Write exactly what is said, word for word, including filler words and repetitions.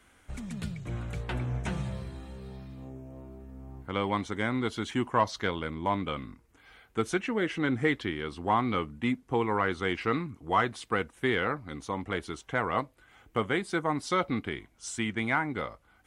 Hello once again, this is Hugh Crossgill in London. The situation in Haiti is one of deep polarization, widespread fear, in some places terror, pervasive uncertainty, seething anger,